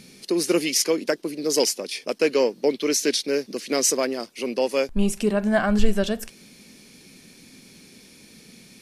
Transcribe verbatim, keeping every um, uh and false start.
w to uzdrowisko i tak powinno zostać. Dlatego bon turystyczny, dofinansowania rządowe. Miejski radny Andrzej Zarzecki